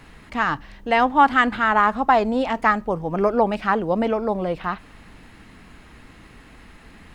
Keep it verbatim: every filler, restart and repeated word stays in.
ค่ะแล้วพอทานพาราเข้าไปนี่อาการปวดหัวมันลดลงไหมคะหรือว่าไม่ลดลงเลยคะ